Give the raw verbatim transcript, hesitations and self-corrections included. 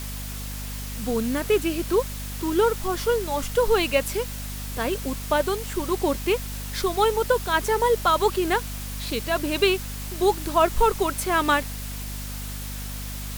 বন্যাতে যেহেতু তুলোর ফসল নষ্ট হয়ে গেছে, তাই উৎপাদন শুরু করতে সময়মতো কাঁচামাল পাবো কিনা সেটা ভেবে বুক ধড়ফড় করছে আমার।